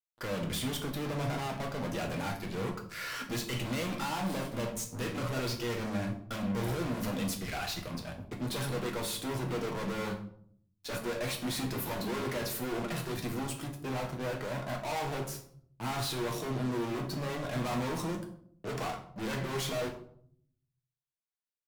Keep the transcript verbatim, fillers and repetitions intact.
kunnen we de bestuurscultuur dan maar gaan aanpakken, want ja, Den Haag doet het ook. Dus ik neem aan dat, dat dit nog wel eens een keer een, een bron van inspiratie kan zijn. Ik moet zeggen dat ik als stuurgroep ook wel de, zeg de expliciete verantwoordelijkheid voel om echt even die voelspriet te laten werken. Hè? En al het Haagse jargon onder de loep te nemen en waar mogelijk, hoppa, direct doorsluiten.